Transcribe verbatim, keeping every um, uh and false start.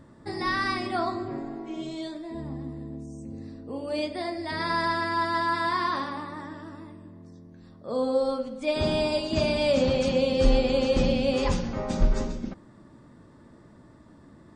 I don't feel us with the light of day.